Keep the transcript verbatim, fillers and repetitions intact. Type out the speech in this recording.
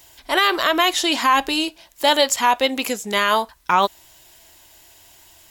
And I'm I'm actually happy that it's happened because now I'll